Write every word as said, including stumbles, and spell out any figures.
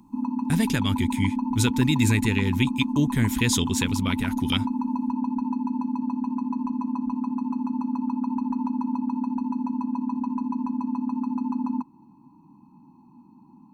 Avec la Banque Q, vous obtenez des intérêts élevés et aucun frais sur vos services bancaires courants.